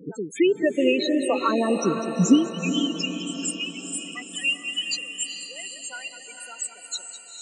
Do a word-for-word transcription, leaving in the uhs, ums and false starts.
Pre-preparation for I I T. G E T